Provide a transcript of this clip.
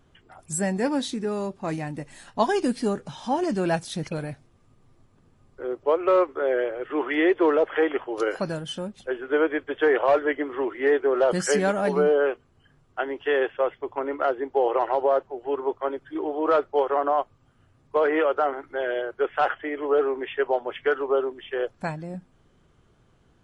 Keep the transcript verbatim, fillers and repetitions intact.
زنده باشید و پاینده. آقای دکتر، حال دولت چطوره؟ والا روحیه دولت خیلی خوبه، خدا رو شکر. اجازه بدید به جای حال بگیم روحیه دولت خیلی خوبه. همین که احساس بکنیم از این بحران ها باید عبور بکنیم. توی عبور از بحران ها گاهی آدم به سختی روبرو میشه، با مشکل روبرو میشه. بله.